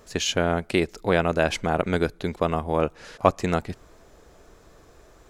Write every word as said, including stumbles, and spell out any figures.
és két olyan adás már mögöttünk van, ahol Attinak